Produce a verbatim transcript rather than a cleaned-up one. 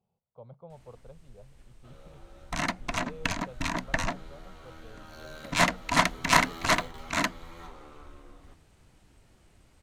comes como por tres días y si pides salchichón para personas porque